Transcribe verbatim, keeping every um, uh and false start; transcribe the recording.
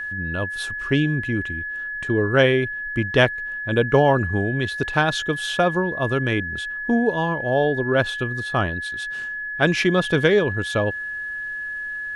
of supreme beauty, to array, bedeck, and adorn whom is the task of several other maidens, who are all the rest of the sciences, and she must avail herself